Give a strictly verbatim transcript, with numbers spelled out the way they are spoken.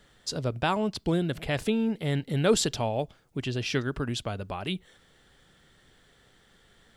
of a balanced blend of caffeine and inositol, which is a sugar produced by the body.